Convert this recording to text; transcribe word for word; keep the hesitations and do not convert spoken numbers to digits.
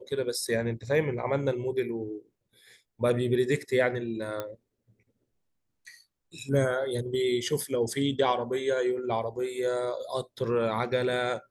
وكده، بس يعني انت فاهم اللي عملنا الموديل وبقى بيبريدكت يعني ال- ال- يعني بيشوف لو في دي عربية، يقول العربية، قطر، عجلة،